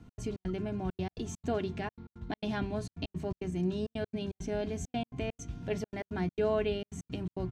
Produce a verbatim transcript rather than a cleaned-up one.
Nacional de Memoria Histórica manejamos enfoques de niños, niñas y adolescentes, personas mayores, enfoques